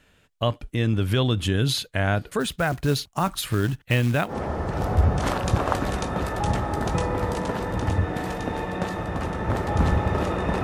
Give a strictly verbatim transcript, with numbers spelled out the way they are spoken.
up in the Villages at First Baptist Oxford, and that